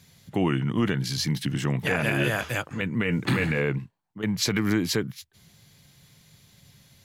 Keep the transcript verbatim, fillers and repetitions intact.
gå i en uddannelsesinstitution. Ja, ja, ja, ja. Men, men, men, øh, men så det... Så,